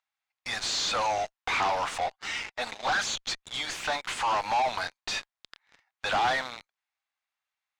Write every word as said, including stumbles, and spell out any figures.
is so powerful. And lest you think for a moment that I'm